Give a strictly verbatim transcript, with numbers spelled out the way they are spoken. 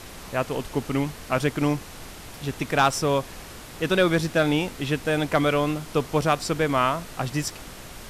Já to odkopnu a řeknu, že ty kráso, je to neuvěřitelný, že ten Cameron to pořád v sobě má a vždycky,